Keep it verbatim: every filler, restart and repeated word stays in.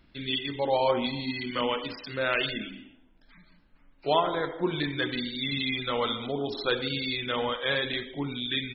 إني إبراهيم وإسماعيل وعلى كل النبيين والمرسلين وآل كل